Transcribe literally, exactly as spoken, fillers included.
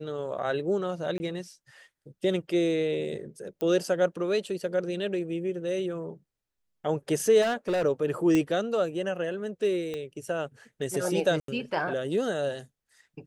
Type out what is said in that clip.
no, algunos, alguienes, tienen que poder sacar provecho y sacar dinero y vivir de ello, aunque sea, claro, perjudicando a quienes realmente quizás necesitan necesita. la ayuda.